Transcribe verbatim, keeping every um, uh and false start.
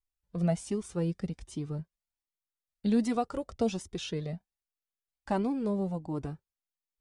вносил свои коррективы. Люди вокруг тоже спешили. Канун Нового года.